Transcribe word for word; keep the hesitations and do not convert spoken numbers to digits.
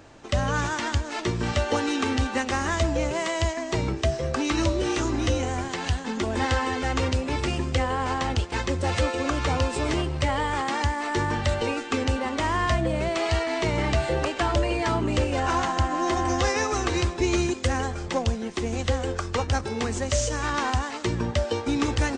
Kwa nini nidanganye? Niliumia. Mbona na mimi nilifika nikakuta tupu nikahuzunika. Vipi nidanganye? Nikaumia umia. Mungu wewe ulipita kwa wenye fedha wakakuwezesha.